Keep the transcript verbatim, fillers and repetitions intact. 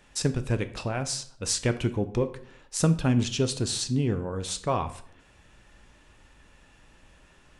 sympathetic class, a skeptical book, sometimes just a sneer or a scoff.